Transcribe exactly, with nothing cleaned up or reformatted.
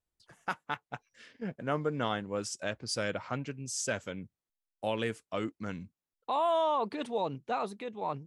Number nine was episode one hundred seven, Olive Oatman. Oh, good one. That was a good one.